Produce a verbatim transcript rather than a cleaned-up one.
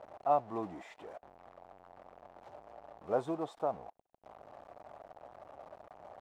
a bludiště. Vlezu do stanu.